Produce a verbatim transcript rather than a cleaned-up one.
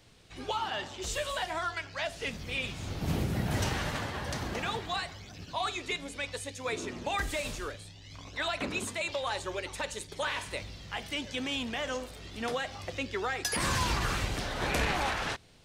Was! You should have let Herman rest in peace! You know what? All you did was make the situation more dangerous. You're like a destabilizer when it touches plastic. I think you mean metal. You know what? I think you're right.